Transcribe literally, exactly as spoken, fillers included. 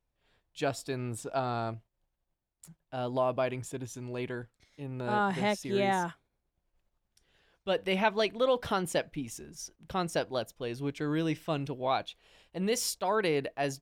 Justin's uh, uh, law-abiding citizen later in the, uh, the heck series. Yeah. But they have like little concept pieces, concept Let's Plays, which are really fun to watch. And this started as